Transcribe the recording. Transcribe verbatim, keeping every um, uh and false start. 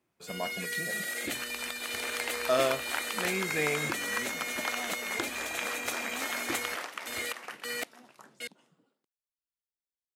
I'm Michael McKeon. Amazing.